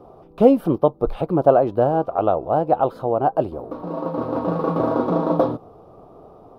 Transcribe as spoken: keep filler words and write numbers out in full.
كيف نطبق حكمة الأجداد على واقع الخونة اليوم؟